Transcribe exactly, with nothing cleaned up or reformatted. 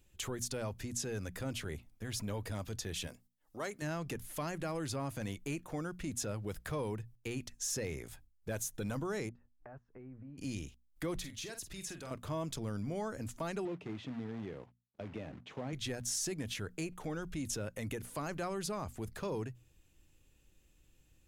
Detroit-style pizza in the country, there's no competition. Right now, get five dollars off any eight-corner pizza with code eight save. That's the number eight, S A V E. Go to jets pizza dot com to learn more and find a location near you. Again, try Jet's signature eight-corner pizza and get five dollars off with code